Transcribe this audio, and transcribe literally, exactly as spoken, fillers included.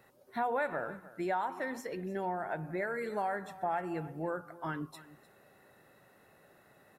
However, the authors ignore a very large body of work on